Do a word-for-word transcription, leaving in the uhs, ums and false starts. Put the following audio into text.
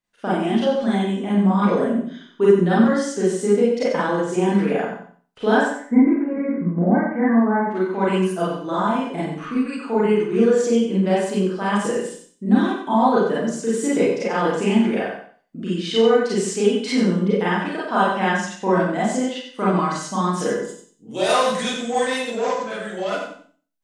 financial planning and modeling with numbers specific to Alexandria, plus syndicated, more generalized recordings of live and pre-recorded real estate investing classes, not all of them specific to Alexandria. Be sure to stay tuned after the podcast for a message from our sponsors. Well, good morning and welcome everyone.